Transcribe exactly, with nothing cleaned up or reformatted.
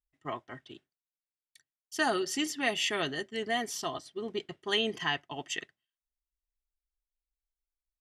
property. So, since we are sure that the lens source will be a plane type object,